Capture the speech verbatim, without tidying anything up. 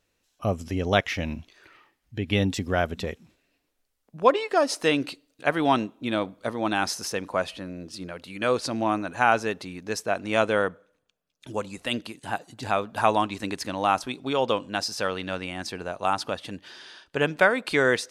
of the election begin to gravitate. What do you guys think? Everyone, you know, everyone asks the same questions. You know, do you know someone that has it? Do you this, that, and the other? What do you think? How how long do you think it's going to last? We we all don't necessarily know the answer to that last question, but I'm very curious